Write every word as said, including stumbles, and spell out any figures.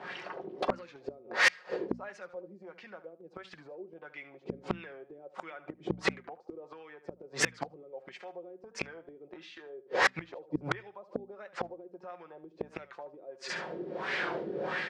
Was soll ich euch sagen? Sei es einfach ein riesiger Kindergarten, jetzt möchte dieser O J dagegen mich kämpfen, äh, der hat früher angeblich ein bisschen geboxt oder so, jetzt hat er sich sechs Wochen lang auf mich vorbereitet, ne, während ich äh, mich auf diesen Vero was vorbereitet habe und er möchte jetzt halt quasi als